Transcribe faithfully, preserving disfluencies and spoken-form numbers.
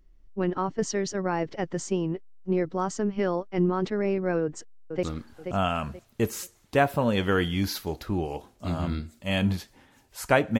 When officers arrived at the scene, near Blossom Hill and Monterey Roads, they... they um, it's definitely a very useful tool. Um, mm-hmm. And Skype